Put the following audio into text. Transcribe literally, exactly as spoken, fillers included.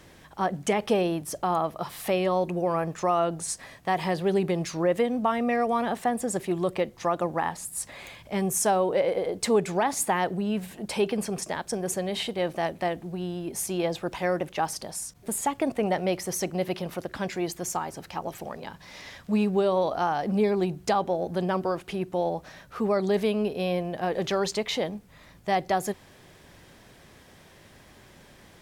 Uh, decades of a failed war on drugs that has really been driven by marijuana offenses, if you look at drug arrests. And so uh, to address that, we've taken some steps in this initiative that, that we see as reparative justice. The second thing that makes this significant for the country is the size of California. We will uh, nearly double the number of people who are living in a, a jurisdiction that doesn't